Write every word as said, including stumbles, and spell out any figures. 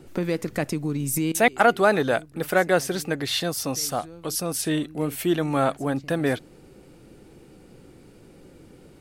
peuvent être catégorisés. عرض وانا لا نفرقا سرس نقشين صنصا وصنصي ون فيلم وان تمر